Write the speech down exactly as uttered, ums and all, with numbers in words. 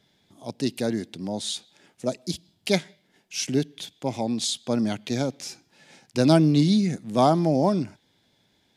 at det ikke er ute med oss. For det er ikke slutt på hans barmhjertighet. Den er ny hver morgen.